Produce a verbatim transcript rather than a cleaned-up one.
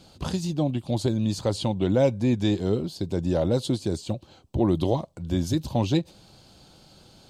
président du conseil d'administration de l'A D D E, c'est-à-dire l'Association pour le droit des étrangers